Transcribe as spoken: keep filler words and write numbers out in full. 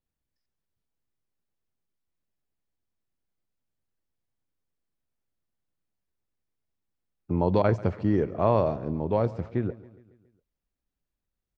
الموضوع عايز تفكير، اه الموضوع عايز تفكير.